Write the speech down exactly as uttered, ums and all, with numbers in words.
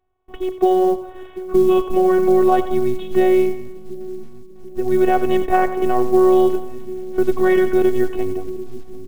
People who look more and more like you each day, that we would have an impact in our world for the greater good of your kingdom.